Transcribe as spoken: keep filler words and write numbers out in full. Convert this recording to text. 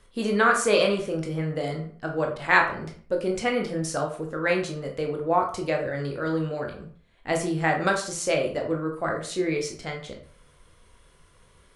He did not say anything to him then of what had happened, but contented himself with arranging that they would walk together in the early morning, as he had much to say that would require serious attention.